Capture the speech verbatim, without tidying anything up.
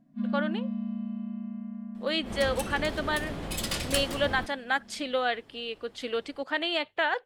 করনি ওই যে ওখানে তোমার মেয়েগুলো নাচা নাচছিল আর কি করছিল, ঠিক ওখানেই একটা